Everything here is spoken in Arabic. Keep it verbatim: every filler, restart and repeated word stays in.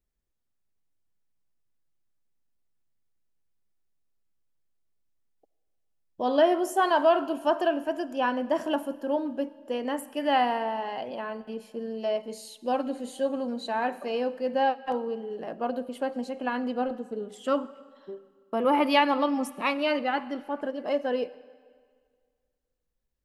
والله بص، انا برضو الفتره اللي فاتت يعني داخله في ترومبة ناس كده، يعني في ال... في الش... برضو في الشغل ومش عارفه ايه وكده، وال... برضو في شويه مشاكل عندي برضو في الشغل. فالواحد يعني الله المستعان يعني بيعدي الفتره دي باي طريقه.